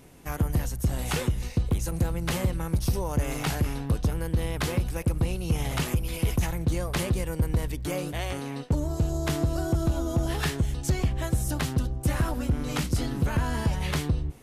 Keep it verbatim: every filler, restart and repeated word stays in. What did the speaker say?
I don't hesitate 이 정도면 내 맘이 추월해 고장난 내 break like a maniac 다른 길 내게로 난 navigate